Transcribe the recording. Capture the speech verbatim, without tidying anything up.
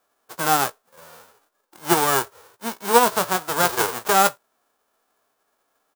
It's not your... You also have the rest of your job.